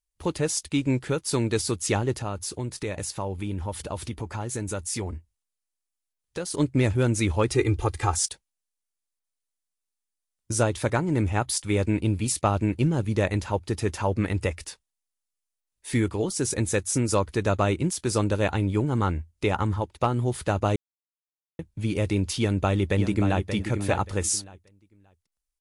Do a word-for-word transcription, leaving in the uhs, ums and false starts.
Protest gegen Kürzung des Sozialetats und der S V Wien hofft auf die Pokalsensation. Das und mehr hören Sie heute im Podcast. Seit vergangenem Herbst werden in Wiesbaden immer wieder enthauptete Tauben entdeckt. Für großes Entsetzen sorgte dabei insbesondere ein junger Mann, der am Hauptbahnhof dabei, wie er den Tieren bei lebendigem Leib die Köpfe abriss.